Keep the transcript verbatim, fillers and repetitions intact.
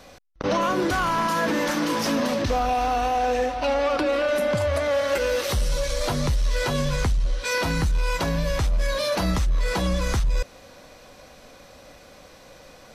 One night into